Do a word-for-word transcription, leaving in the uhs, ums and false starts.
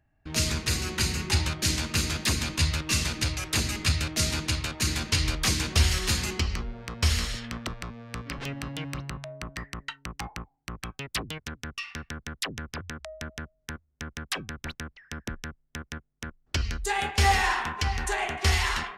Take care, take care.